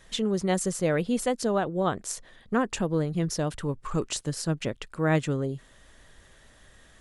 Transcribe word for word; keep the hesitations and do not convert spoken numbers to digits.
Action was necessary. He said so at once, not troubling himself to approach the subject gradually.